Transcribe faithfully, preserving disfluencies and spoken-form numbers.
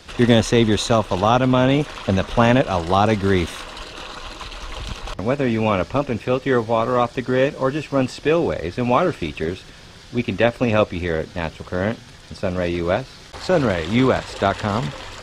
You're going to save yourself a lot of money and the planet a lot of grief. Whether you want to pump and filter your water off the grid or just run spillways and water features, we can definitely help you here at Natural Current and Sunray U S. Sunray U S dot com.